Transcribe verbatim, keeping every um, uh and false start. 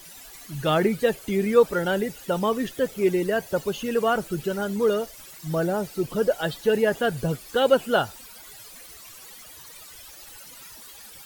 गाडीच्या स्टिरिओ प्रणालीत समाविष्ट केलेल्या तपशीलवार सूचनांमुळं मला सुखद आश्चर्याचा धक्का बसला.